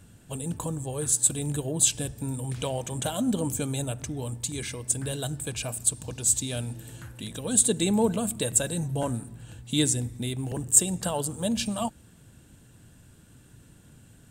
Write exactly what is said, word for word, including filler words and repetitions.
und in Konvois zu den Großstädten, um dort unter anderem für mehr Natur- und Tierschutz in der Landwirtschaft zu protestieren. Die größte Demo läuft derzeit in Bonn. Hier sind neben rund zehntausend Menschen auch